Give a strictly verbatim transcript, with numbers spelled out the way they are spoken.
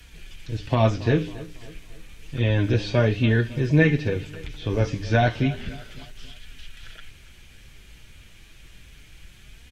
is positive, and this side here is negative. So that's exactly